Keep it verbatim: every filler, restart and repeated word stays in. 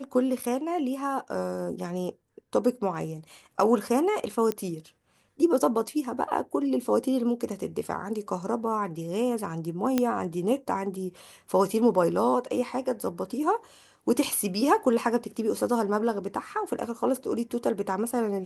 كل خانة ليها آه، يعني توبيك معين. أول خانة الفواتير، دي بظبط فيها بقى كل الفواتير اللي ممكن هتدفع. عندي كهرباء، عندي غاز، عندي مية، عندي نت، عندي فواتير موبايلات، أي حاجة تظبطيها وتحسبيها. كل حاجة بتكتبي قصادها المبلغ بتاعها، وفي الآخر خالص تقولي التوتال بتاع مثلا